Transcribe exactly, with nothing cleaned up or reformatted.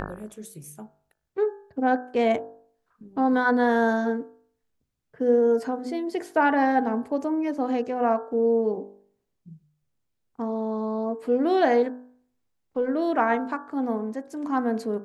그걸 해줄 수 있어? 응, 그럴게. 음, 그러면은 그 점심 식사를 남포동에서 해결하고 어 블루레일 블루라인 파크는 언제쯤 가면 좋을까?